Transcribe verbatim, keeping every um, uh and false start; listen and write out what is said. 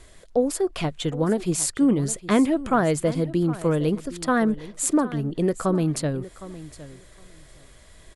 also captured one of his schooners and her prize that had been for a length of time smuggling in the Carmento.